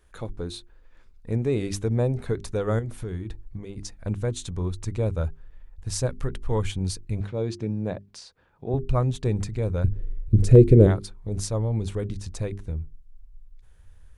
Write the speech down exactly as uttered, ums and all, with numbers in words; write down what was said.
coppers. In these the men cooked their own food, meat and vegetables together, the separate portions enclosed in nets, all plunged in together and taken out when someone was ready to take them.